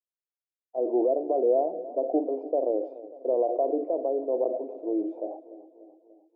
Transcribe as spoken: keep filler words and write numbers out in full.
El govern balear va comprar els terrers, però la fàbrica mai no va construir-se.